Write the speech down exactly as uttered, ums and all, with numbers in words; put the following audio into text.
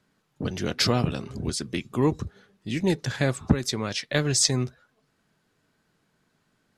When you are traveling with a big group, you need to have pretty much everything